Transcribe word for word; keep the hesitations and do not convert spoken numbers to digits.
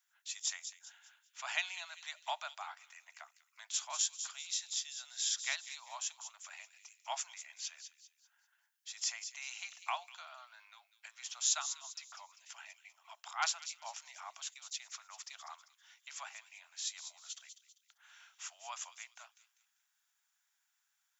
Citat. Forhandlingerne bliver op ad bakke denne gang, men trods krisetiderne skal vi jo også kunne forhandle de offentlige ansatte. Citat. Det er helt afgørende nu, at vi står sammen om de kommende forhandlinger og presser de offentlige arbejdsgiver til en fornuftig ramme i forhandlingerne, siger Mona Striib. FOA forventer,